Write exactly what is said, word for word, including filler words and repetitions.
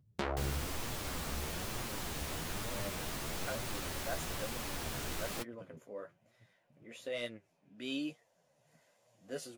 That's the that's what you're looking for. You're saying B. This is